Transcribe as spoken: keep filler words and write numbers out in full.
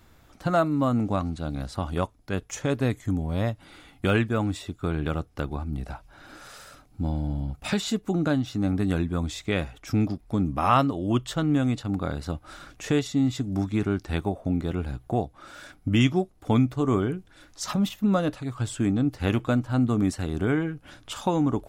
天安문 광장에서 역대 최대 규모의 열병식을 열었다고 합니다. 뭐 팔십 분간 진행된 열병식에 중국군 만 오천 명이 참가해서 최신식 무기를 대거 공개를 했고 미국 본토를 삼십 분 만에 타격할 수 있는 대륙간 탄도미사일을 처음으로